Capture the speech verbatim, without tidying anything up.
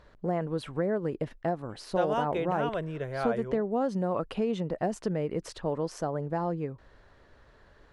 Land was rarely, if ever, sold outright, so that there was no occasion to estimate its total selling value.